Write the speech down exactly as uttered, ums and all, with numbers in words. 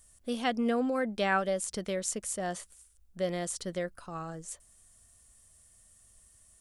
They had no more doubt as to their success than as to their cause.